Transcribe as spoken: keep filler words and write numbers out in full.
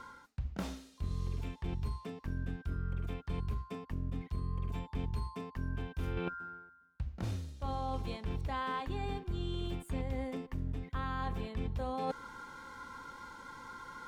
Powiem w tajemnicy, a wiem to.